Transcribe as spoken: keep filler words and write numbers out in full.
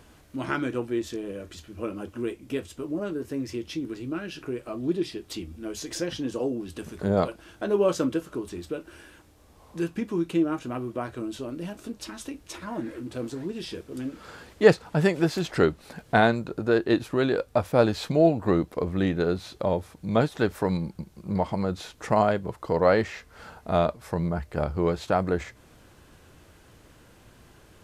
Muhammad obviously, uh, peace be upon him, had great gifts, but one of the things he achieved was he managed to create a leadership team. Now, succession is always difficult, yeah. but, and there were some difficulties, but the people who came after him, Abu Bakr and so on, they had fantastic talent in terms of leadership. I mean, yes, I think this is true, and that it's really a fairly small group of leaders, of mostly from Muhammad's tribe of Quraysh, uh, from Mecca, who establish